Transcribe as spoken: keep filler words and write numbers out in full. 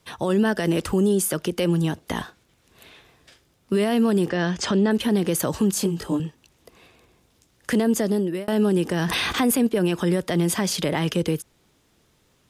얼마간의 돈이 있었기 때문이었다. 외할머니가 전 남편에게서 훔친 돈. 그 남자는 외할머니가 한센병에 걸렸다는 사실을 알게 됐지.